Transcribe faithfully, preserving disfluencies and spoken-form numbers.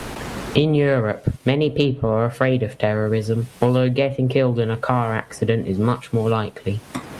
In Europe, many people are afraid of terrorism, although getting killed in a car accident is much more likely.